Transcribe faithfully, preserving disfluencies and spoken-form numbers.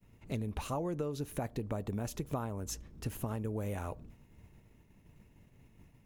and empower those affected by domestic violence to find a way out.